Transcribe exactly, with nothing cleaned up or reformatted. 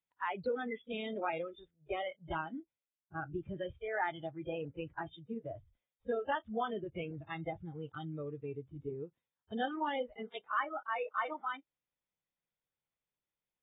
I don't understand why I don't just get it done uh, because I stare at it every day and think I should do this. So that's one of the things I'm definitely unmotivated to do. Another one is, and like I, I, I don't mind